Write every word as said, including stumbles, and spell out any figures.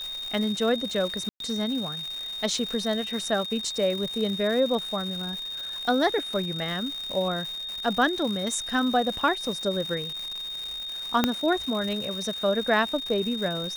and enjoyed the joke as much as anyone, as she presented herself each day with the invariable formula, "A letter for you, ma'am," or "A bundle, miss, come by the parcels delivery." On the fourth morning it was a photograph of baby Rose,